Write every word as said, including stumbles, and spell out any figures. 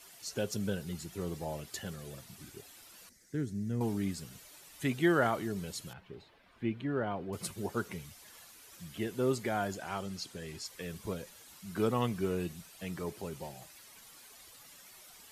Stetson Bennett needs to throw the ball to ten or eleven people. There's no reason. Figure out your mismatches. Figure out what's working. Get those guys out in space and put good on good and go play ball.